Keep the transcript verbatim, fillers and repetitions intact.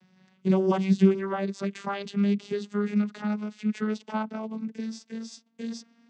you know, what he's doing, you're right. It's like trying to make his version of kind of a futurist pop album is, is, is